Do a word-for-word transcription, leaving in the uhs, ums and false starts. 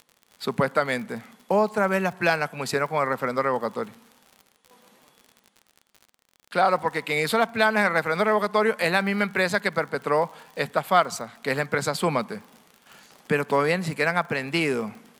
supuestamente. Otra vez las planas, como hicieron con el referendo revocatorio. Claro, porque quien hizo las planas del referendo revocatorio es la misma empresa que perpetró esta farsa, que es la empresa Súmate. Pero todavía ni siquiera han aprendido